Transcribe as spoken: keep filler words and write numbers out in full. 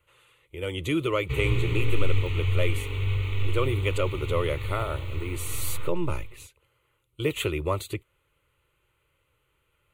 You know, and you do the right things, you meet them in a public place, you don't even get to open the door of your car, and these scumbags literally wanted to